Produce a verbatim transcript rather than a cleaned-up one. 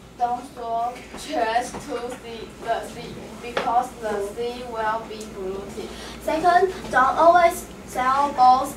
Don't throw trash to the, the sea because the sea will be polluted. Second, don't always sell balls